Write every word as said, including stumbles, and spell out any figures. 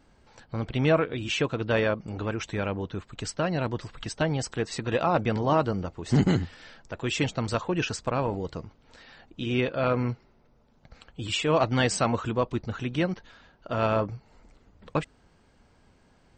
Ну, например, еще когда я говорю, что я работаю в Пакистане, работал в Пакистане несколько лет, все говорят, а, Бен Ладен, допустим. Такое ощущение, что там заходишь, и справа вот он. И эм, еще одна из самых любопытных легенд. Э,